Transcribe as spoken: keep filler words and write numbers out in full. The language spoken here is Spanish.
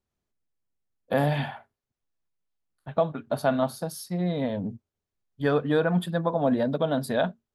Eh, es compl- o sea, no sé si... Yo, yo duré mucho tiempo como lidiando con la ansiedad.